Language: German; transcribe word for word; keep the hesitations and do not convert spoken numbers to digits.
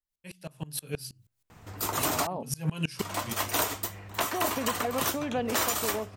Recht davon zu essen. Wow. Das ist ja meine Schuld. So, ich bin selber schuld, wenn ich das so